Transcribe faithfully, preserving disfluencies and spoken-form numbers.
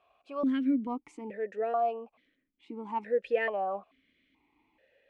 She will have her books and her drawing. She will have her piano.